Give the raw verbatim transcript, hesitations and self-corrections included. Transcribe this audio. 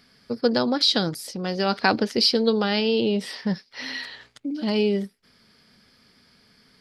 Eu vou dar uma chance, mas eu acabo assistindo mais, mais